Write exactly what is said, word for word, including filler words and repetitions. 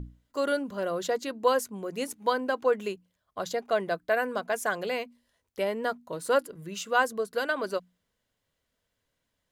करून भरवंशाची बस मदींच बंद पडली अशें कंडक्टरान म्हाका सांगलें तेन्ना कसोच विश्वास बसलोना म्हजो.